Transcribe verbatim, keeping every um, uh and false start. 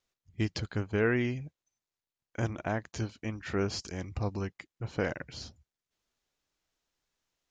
He took a very an active interest in public affairs.